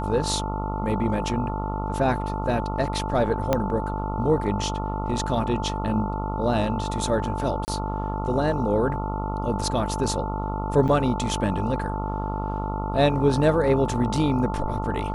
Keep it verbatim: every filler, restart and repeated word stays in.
this may be mentioned the fact that ex-Private Hornibrook mortgaged his cottage and land to Sergeant Phelps, the landlord of the Scotch Thistle, for money to spend in liquor, and was never able to redeem the property.